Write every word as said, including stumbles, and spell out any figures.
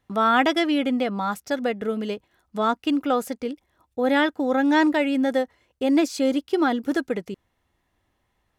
വാടക വീടിൻറെ master ബെഡ്റൂമിലെ walk in ക്ലോസറ്റിൽ ഒരാൾക്ക് ഉറങ്ങാൻ കഴിയുന്നത് എന്നെ ശരിക്കും അത്ഭുതപ്പെടുത്തി.